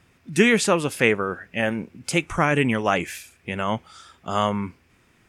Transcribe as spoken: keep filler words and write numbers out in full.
do yourselves a favor and take pride in your life, you know? Um,